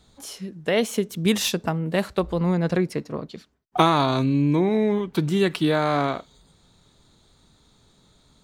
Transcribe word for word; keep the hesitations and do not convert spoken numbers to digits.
десять, більше, там дехто планує на тридцять років. А, ну, тоді як я